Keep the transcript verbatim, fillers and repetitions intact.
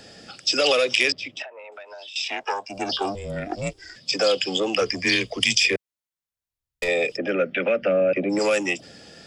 지당가라 계획 차네 바이나 시다 디들 거 지다 좀 다 디들 구디치 에 디들 라베바다 디링요마니